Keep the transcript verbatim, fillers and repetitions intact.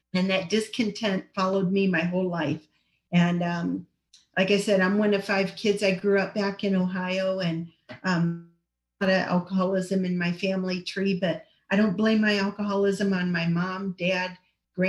And that discontent followed me my whole life. And um, like I said, I'm one of five kids. I grew up back in Ohio, and um, a lot of alcoholism in my family tree, but I don't blame my alcoholism on my mom, dad,